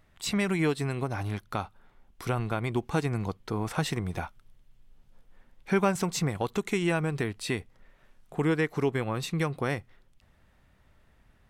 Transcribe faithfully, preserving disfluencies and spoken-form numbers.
치매로 이어지는 건 아닐까 불안감이 높아지는 것도 사실입니다. 혈관성 치매 어떻게 이해하면 될지 고려대 구로병원 신경과의